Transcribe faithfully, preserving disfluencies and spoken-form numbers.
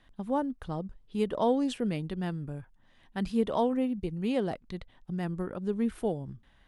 Of one club he had always remained a member, and he had already been re-elected a member of the Reform.